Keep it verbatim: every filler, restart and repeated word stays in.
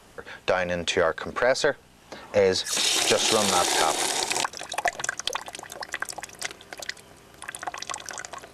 down into our compressor is just run that tap.